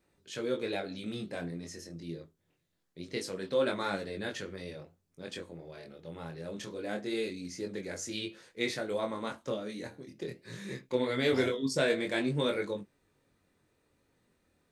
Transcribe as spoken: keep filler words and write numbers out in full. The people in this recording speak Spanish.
yo veo que la limitan en ese sentido. ¿Viste? Sobre todo la madre, Nacho es medio... Nacho es como, bueno, tomá, le da un chocolate y siente que así ella lo ama más todavía, ¿viste? Como que medio que lo usa de mecanismo de recompensa.